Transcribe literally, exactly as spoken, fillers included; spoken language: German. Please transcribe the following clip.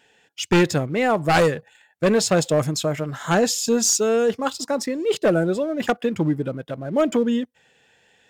später mehr, weil, wenn es heißt Dolphins Drive, dann heißt es, äh, ich mache das Ganze hier nicht alleine, sondern ich habe den Tobi wieder mit dabei. Moin, Tobi.